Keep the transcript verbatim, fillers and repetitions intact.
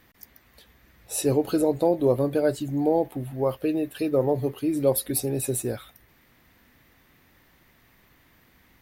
Ces représentants doivent impérativement pouvoir pénétrer dans l'entreprise lorsque c'est nécessaire.